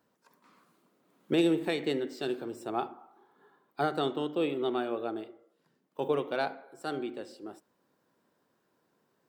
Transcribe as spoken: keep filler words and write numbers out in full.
恵み深い天の父なる神様、あなたの尊いお名前をあがめ、心から賛美いたします。